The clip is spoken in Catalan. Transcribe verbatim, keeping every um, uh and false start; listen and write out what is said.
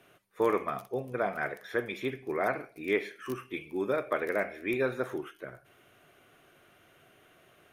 Forma un gran arc semicircular i és sostinguda per grans bigues de fusta.